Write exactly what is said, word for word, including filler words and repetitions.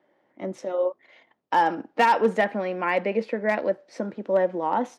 And so um, that was definitely my biggest regret with some people I've lost.